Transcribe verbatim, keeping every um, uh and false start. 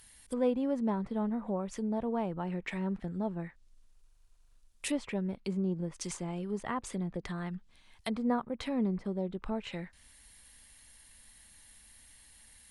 The lady was mounted on her horse and led away by her triumphant lover. Tristram, it is needless to say, was absent at the time, and did not return until their departure.